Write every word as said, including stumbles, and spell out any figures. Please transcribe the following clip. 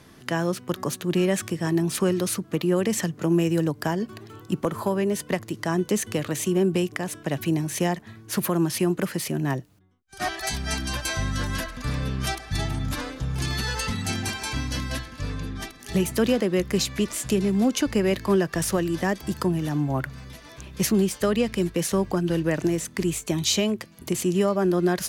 por costureras que ganan sueldos superiores al promedio local y por jóvenes practicantes que reciben becas para financiar su formación profesional. La historia de Berke Spitz tiene mucho que ver con la casualidad y con el amor. Es una historia que empezó cuando el bernés Christian Schenk decidió abandonar